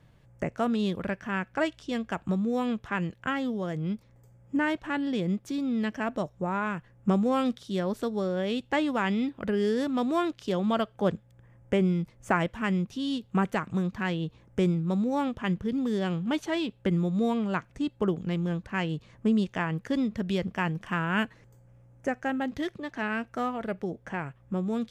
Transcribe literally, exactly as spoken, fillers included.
แต่ก็มีราคาใกล้เคียงกับมะม่วงพันธุ์อ้ายเหวินนายพันเหรียญจิ้นนะคะบอกว่ามะม่วงเขียวเสวยไต้หวันหรือมะม่วงเขียวมรกตเป็นสายพันธุ์ที่มาจากเมืองไทยเป็นมะม่วงพันธุ์พื้นเมืองไม่ใช่เป็นมะม่วงหลักที่ปลูกในเมืองไทยไม่มีการขึ้นทะเบียนการค้าจากการบันทึกนะคะก็ระบุค่ะมะม่วง